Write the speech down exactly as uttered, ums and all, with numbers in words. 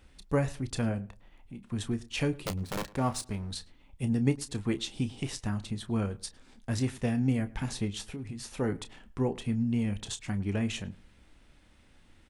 His breath returned. It was with chokings and gaspings, in the midst of which he hissed out his words, as if their mere passage through his throat brought him near to strangulation.